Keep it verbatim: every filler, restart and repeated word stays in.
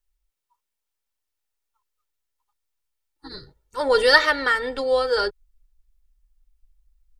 嗯，我觉得还蛮多的。